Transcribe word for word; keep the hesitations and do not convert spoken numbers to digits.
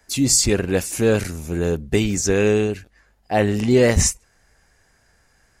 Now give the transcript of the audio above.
situé sur le fleuve le Beizer, à l'ouest.